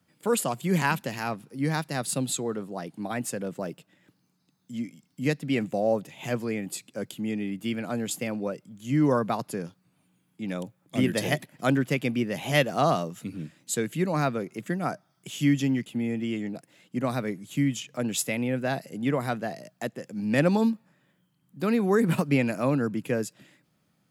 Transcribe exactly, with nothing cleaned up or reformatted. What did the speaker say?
First off, you have to have you have to have some sort of like mindset of like you you have to be involved heavily in a community to even understand what you are about to, you know, be undertake. the head, undertake and be the head of. Mm-hmm. So if you don't have a if you're not huge in your community and you're not you don't have a huge understanding of that and you don't have that at the minimum, don't even worry about being an owner because